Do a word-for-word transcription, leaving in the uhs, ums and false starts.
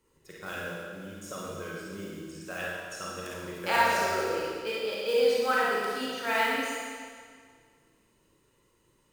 to kind of meet some of those needs. Is that something that would be fair? Absolutely. It, it, it is one of the key trends